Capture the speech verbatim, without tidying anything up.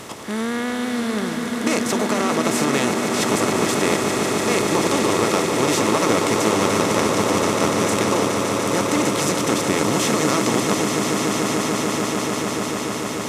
でそこからまた数年試行錯誤してで、まあ、ほとんどなんかご自身の中では結論が出なかったところだったんですけどやってみて気づきとして面白いなと思ったこと